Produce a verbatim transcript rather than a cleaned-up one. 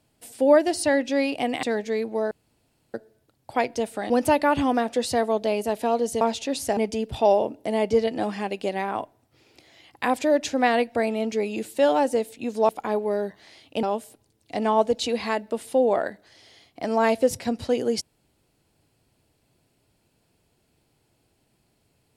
Before the surgery and after surgery were quite different. Once I got home after several days, I felt as if I lost yourself in a deep hole, and I didn't know how to get out. After a traumatic brain injury, you feel as if you've lost I were in yourself and all that you had before, and life is completely